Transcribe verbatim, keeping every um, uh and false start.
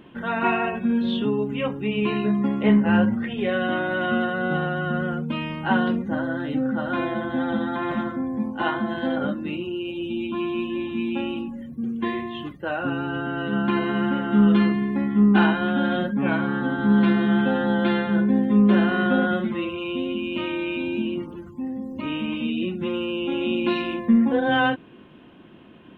חג שוב יוביל אל התחייה, אתה אינך עמי ושותף אתה תמיד עימי. רק